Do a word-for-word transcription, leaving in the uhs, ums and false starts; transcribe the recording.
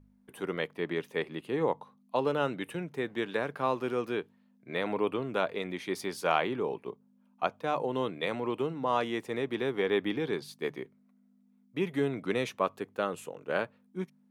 Götürmekte bir tehlike yok. Alınan bütün tedbirler kaldırıldı. Nemrud'un da endişesi zail oldu. Hatta onu Nemrud'un mahiyetine bile verebiliriz dedi. Bir gün güneş battıktan sonra üç